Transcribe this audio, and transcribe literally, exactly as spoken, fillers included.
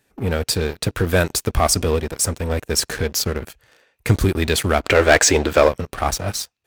you know, to, to prevent the possibility that something like this could sort of completely disrupt our vaccine development process.